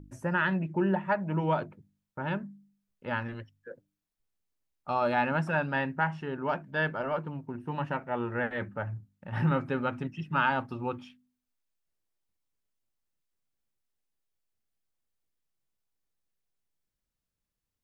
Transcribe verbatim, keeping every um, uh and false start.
بس انا عندي كل حد له وقته، فاهم؟ يعني مش اه يعني مثلا ما ينفعش الوقت ده يبقى الوقت ام كلثوم اشغل راب، فاهم؟ يعني ما بتبقى بتمشيش معايا، ما بتظبطش.